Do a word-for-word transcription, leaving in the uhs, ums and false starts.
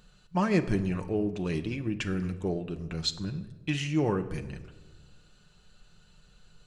My opinion, old lady, returned the Golden Dustman, is your opinion.